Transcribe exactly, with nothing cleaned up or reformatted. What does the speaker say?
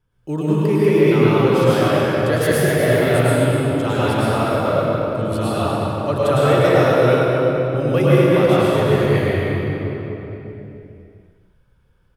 اردو کے کئی نامور شاعر جیسے سید یاسین، جان نثار اکبر، گلزار اور جاوید اختر ممبئی کے باشندے رہے ہیں۔